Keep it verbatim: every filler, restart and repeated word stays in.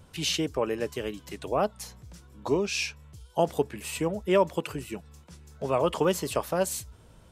Pichet pour les latéralités droite, gauche, en propulsion et en protrusion. On va retrouver ces surfaces